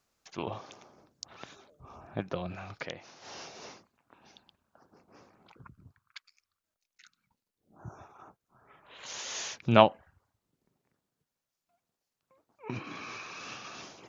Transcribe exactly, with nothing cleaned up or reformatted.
Tu. È donna, ok. No.